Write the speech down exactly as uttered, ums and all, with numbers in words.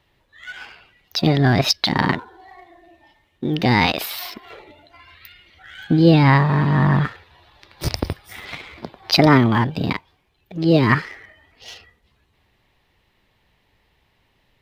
चलो start guys. या छलांग मार दिया। या